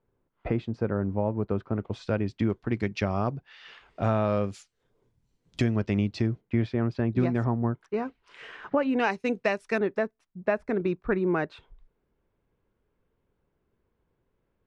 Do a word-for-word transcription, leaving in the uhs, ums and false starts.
patients that are involved with those clinical studies do a pretty good job of doing what they need to. Do you see what I'm saying? Doing yes. their homework? Yeah. Well, you know, I think that's going to, that's, that's going to be pretty much